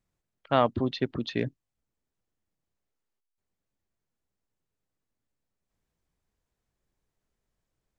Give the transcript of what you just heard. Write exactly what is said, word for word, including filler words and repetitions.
हाँ, पूछिए पूछिए।